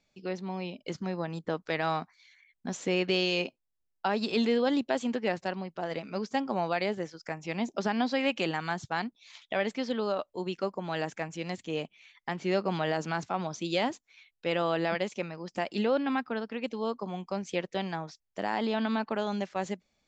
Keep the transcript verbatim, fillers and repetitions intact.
Digo, es muy, es muy bonito, pero no sé, de... Ay, el de Dua Lipa siento que va a estar muy padre. Me gustan como varias de sus canciones. O sea, no soy de que la más fan. La verdad es que yo solo ubico como las canciones que han sido como las más famosillas, pero la verdad es que me gusta. Y luego no me acuerdo, creo que tuvo como un concierto en Australia, o no me acuerdo dónde fue hace